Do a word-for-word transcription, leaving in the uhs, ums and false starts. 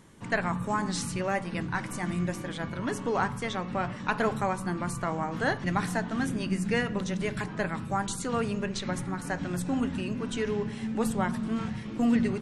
Қуаныш сыйла деген акцияны ұйымдастырып жатырмыз. Бұл акция жалпы Атырау қаласынан бастау алды. Мақсатымыз негізгі бұл жерде қарттарға қуаныш сыйлау. Ең бірінші басты мақсатымыз көңіл күйін көтеру, бос уақытын көңілді